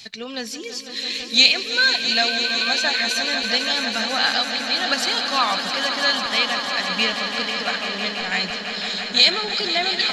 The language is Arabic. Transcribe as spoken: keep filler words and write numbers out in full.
شكلهم لذيذ. يا اما لو مثلا حسينا الدنيا مبهوقه او كبيره، بس هي قاعه فكده كده الدايره هتبقى كبيره، فممكن دي تبقى احلى منها عادي. يا اما ممكن نعمل